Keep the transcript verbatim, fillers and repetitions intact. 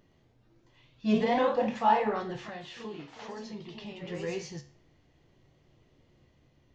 He then opened fire on the French fleet, forcing Duquesne to raise his